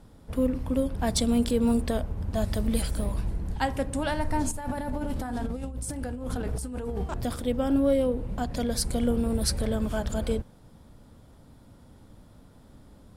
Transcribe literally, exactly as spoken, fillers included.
ټول کړو اچمن کې مونږ ته دا تبلیغ کوو. الته ټول الکان ستا برابر و تا نه لوی و څنګه نور خلک څومره وو؟ تقریبا و یو اتلس کلن نولس کلن غټ غټ